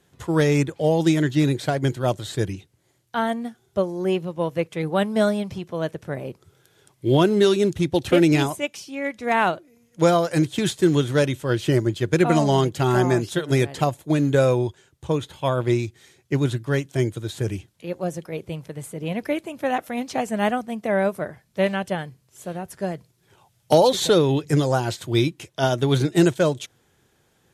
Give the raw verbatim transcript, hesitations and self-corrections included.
parade all the energy and excitement throughout the city. Unbelievable victory. One million people at the parade. One million people turning out. fifty-six-year drought. Well, and Houston was ready for a championship. It had been oh a long time gosh, and certainly a tough window post-Harvey. It was a great thing for the city. It was a great thing for the city and a great thing for that franchise, and I don't think they're over. They're not done, so that's good. Also in the last week, uh, there was an N F L